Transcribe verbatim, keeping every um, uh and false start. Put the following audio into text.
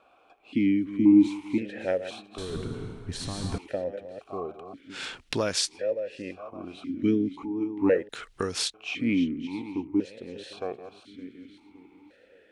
He whose feet have stood beside the fountain of good. Blessed he whose will could break earth's chains for wisdom's sake.